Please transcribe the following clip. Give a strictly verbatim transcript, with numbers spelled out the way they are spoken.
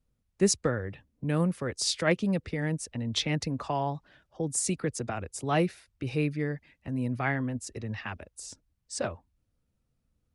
This bird, known for its striking appearance and enchanting call, holds secrets about its life, behavior, and the environments it inhabits. So,